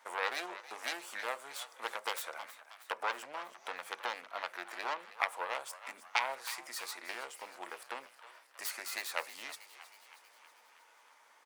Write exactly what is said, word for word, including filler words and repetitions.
Φεβρουαρίου δύο χιλιάδες δεκατέσσερα. Το πόρισμα των εφετών ανακριτριών αφορά στην άρση της ασυλίας των βουλευτών της Χρυσής Αυγής